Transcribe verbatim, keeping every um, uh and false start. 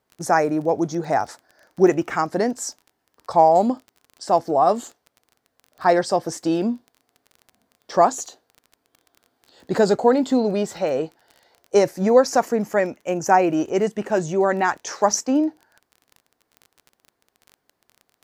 anxiety, what would you have? Would it be confidence, calm, self-love, higher self-esteem, trust? Because according to Louise Hay, if you are suffering from anxiety, it is because you are not trusting